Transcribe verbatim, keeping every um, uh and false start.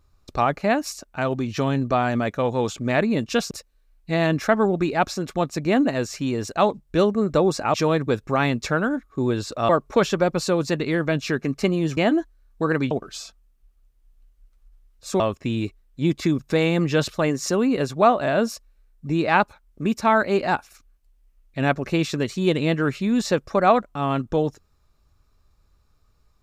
podcast. I will be joined by my co-host Maddie and just and Trevor will be absent once again as he is out building those out. Joined with Brian Turner, who is uh, our push of episodes into AirVenture continues again. We're going to be holders. So of the YouTube fame Just Plain Silly, as well as the app Meetar A F, an application that he and Andrew Hughes have put out on both